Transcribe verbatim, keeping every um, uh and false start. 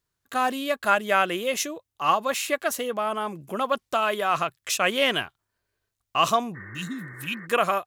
सर्वकारीयकार्यालयेषु आवश्यकसेवानां गुणवत्तायाः क्षयेन अहं विव्विग्रः अस्मि।